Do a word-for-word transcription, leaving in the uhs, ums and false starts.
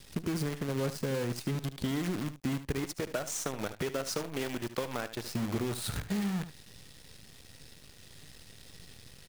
simplesmente o negócio é esfirra de queijo e, e três pedação, mas pedação mesmo de tomate assim, grosso.